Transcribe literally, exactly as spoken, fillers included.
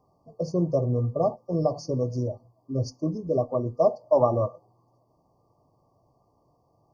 És un terme emprat en l'axiologia, l'estudi de la qualitat o valor.